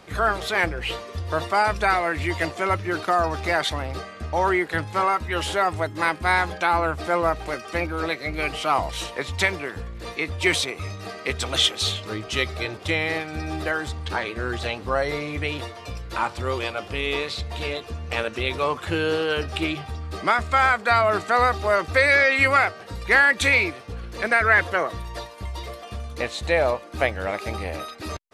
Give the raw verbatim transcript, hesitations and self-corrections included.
Colonel Sanders, for five dollars you can fill up your car with gasoline, or you can fill up yourself with my five dollar fill-up with finger-licking good sauce. It's tender, it's juicy, it's delicious. Three chicken tenders, taters, and gravy. I throw in a biscuit and a big old cookie. My five dollar fill-up will fill you up, guaranteed. Isn't that right, Philip? It's still finger-licking good.